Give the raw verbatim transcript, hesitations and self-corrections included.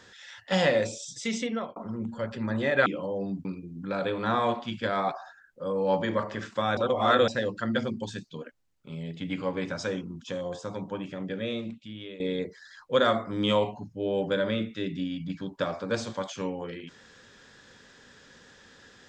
Eh, s- sì, sì, no, in qualche maniera io ho un- l'aeronautica, eh, o avevo a che fare, però, sai, ho cambiato un po' settore. Eh, ti dico la verità, sai, cioè, ho stato un po' di cambiamenti e ora mi occupo veramente di, di tutt'altro. Adesso faccio